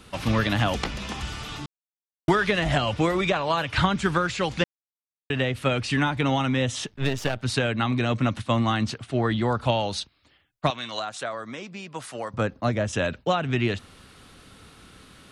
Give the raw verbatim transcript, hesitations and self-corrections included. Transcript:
and we're going to help. We're going to help. We're, we got a lot of controversial things today, folks. You're not going to want to miss this episode, and I'm going to open up the phone lines for your calls probably in the last hour, maybe before, but like I said, a lot of videos.